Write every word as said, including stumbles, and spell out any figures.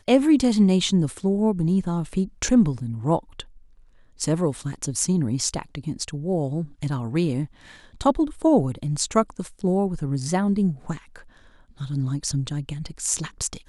Every detonation the floor beneath our feet trembled and rocked. Several flats of scenery stacked against a wall at our rear toppled forward and struck the floor with a resounding whack, not unlike some gigantic slapstick.